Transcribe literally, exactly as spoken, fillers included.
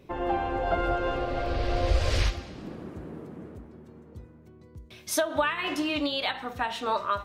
So why do you need a professional